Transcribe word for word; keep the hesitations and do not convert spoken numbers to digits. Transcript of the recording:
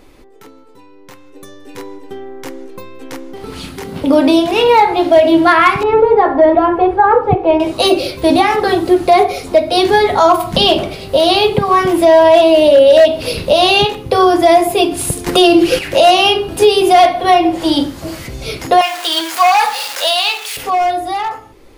Good evening everybody, my name is Abdul Rafi from second A. Today I am going to tell the table of eight. eight ones are eight, eight twos are sixteen, eight threes are twenty, twenty-four, eight fours are